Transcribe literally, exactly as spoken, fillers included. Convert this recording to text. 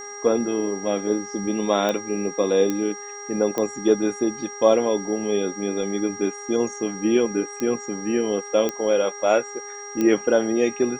quando uma vez eu subi numa árvore no colégio e não conseguia descer de forma alguma, e as minhas amigas desciam, subiam, desciam, subiam, mostravam como era fácil, e para mim aquilo